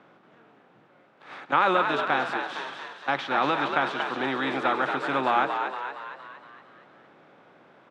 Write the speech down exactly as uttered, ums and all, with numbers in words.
Now, I love this passage. Actually, I love this passage for many reasons. I reference it a lot.